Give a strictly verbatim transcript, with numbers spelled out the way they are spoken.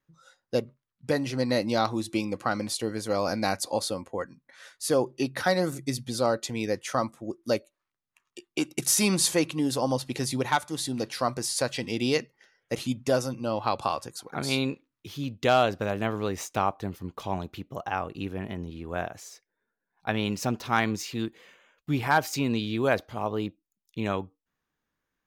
that Benjamin Netanyahu is being the prime minister of Israel, and that's also important. So it kind of is bizarre to me that Trump, like, it, it seems fake news almost because you would have to assume that Trump is such an idiot that he doesn't know how politics works. I mean, he does, but that never really stopped him from calling people out, even in the U S. I mean, sometimes he, we have seen in the U S probably, you know,